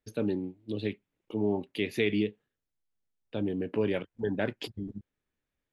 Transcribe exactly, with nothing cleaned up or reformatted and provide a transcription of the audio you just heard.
Pues también, no sé, como qué serie también me podría recomendar.